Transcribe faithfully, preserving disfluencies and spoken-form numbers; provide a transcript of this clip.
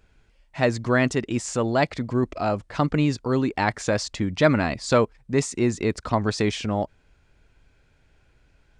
has granted a select group of companies early access to Gemini. So this is its conversational